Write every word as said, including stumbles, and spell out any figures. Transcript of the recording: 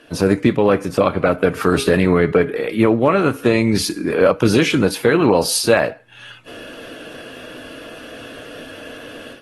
So I think people like to talk about that first anyway. But, you know, one of the things, a position that's fairly well set